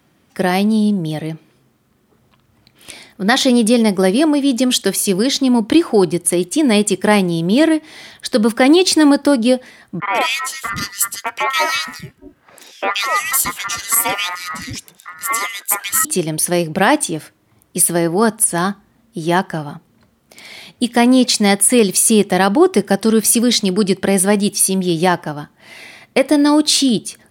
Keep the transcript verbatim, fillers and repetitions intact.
Крайние меры. В нашей недельной главе мы видим, что Всевышнему приходится идти на эти крайние меры, чтобы в конечном итоге братьев вывести на покаяние. Свидетелем своих братьев и своего отца Якова. И конечная цель всей этой работы, которую Всевышний будет производить в семье Якова, это научить